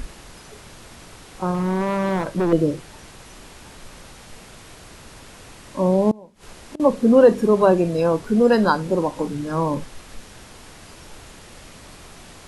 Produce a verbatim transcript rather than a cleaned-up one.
아, 네네네. 어, 한번 그 노래 들어봐야겠네요. 그 노래는 안 들어봤거든요.